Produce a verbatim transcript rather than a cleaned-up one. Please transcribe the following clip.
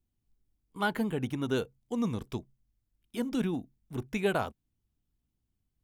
നഖം കടിക്കുന്നത് ഒന്ന് നിർത്തു. എന്തൊരു വൃത്തികേടാ.